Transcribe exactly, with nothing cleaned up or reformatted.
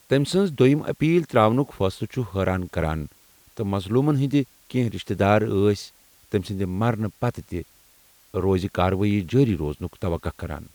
تٔمۍ سٕنٛز دوٚیِم اپیل ترٛاونُک فٲصلہٕ چھُ حٲران کران، تہٕ مظلومن ہٕنٛدِ کینٛہہ رشتہٕ دار ٲسۍ تٔمۍ سٕنٛدِ مرنہٕ پتہٕ تہِ روزِ کاروٲیی جٲری روزنُک توقع کران۔